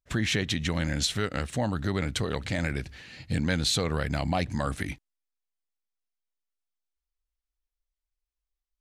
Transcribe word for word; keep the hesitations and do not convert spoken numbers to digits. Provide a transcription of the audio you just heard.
Appreciate you joining us. A former gubernatorial candidate in Minnesota right now, Mike Murphy.